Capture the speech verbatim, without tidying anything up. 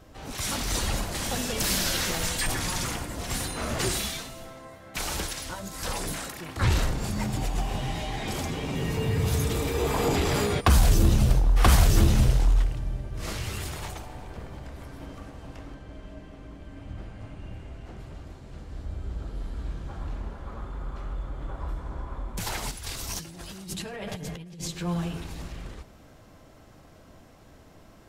Turret has been destroyed.